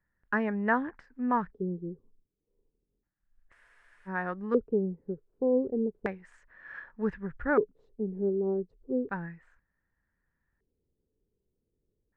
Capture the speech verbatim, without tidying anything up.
I am not mocking you. Child, looking her full in the face, with reproach in her large blue eyes.